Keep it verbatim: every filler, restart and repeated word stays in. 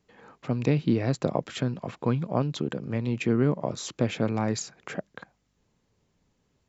From there he has the option of going on to the managerial or specialised track.